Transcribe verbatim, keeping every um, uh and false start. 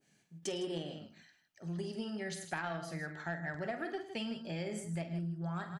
dating, leaving your spouse or your partner, whatever the thing is that you want